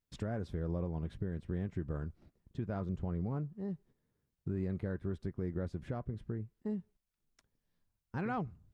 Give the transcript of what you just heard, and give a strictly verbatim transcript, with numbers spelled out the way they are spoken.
stratosphere, let alone experience re-entry burn. two thousand twenty-one, eh. The uncharacteristically aggressive shopping spree, eh. I don't know.